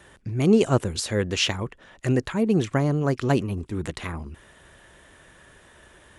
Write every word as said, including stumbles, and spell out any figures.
Many others heard the shout, and the tidings ran like lightning through the town.